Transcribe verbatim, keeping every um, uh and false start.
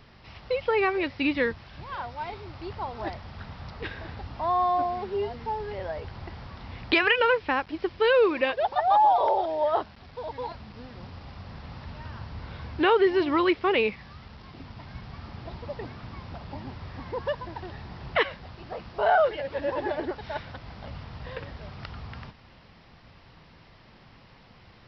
He's like having a seizure. Yeah, why is his beak all wet? Oh, he's probably like... Give it another fat piece of food! No! No, this is really funny. He's like, food!